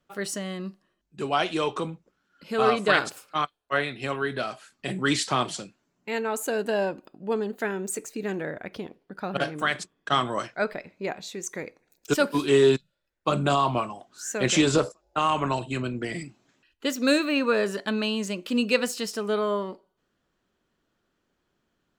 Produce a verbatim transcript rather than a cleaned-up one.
Jefferson, Dwight Yoakam, Hillary uh, Duff, Conroy and Hillary Duff, and Reese Thompson, and also the woman from Six Feet Under. I can't recall her uh, name. Frances Conroy. Okay, yeah, she was great. Who so is phenomenal, so and good. She is a phenomenal human being. This movie was amazing. Can you give us just a little